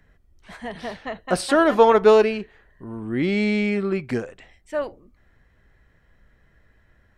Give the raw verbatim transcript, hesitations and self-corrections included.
Assertive vulnerability, really good. So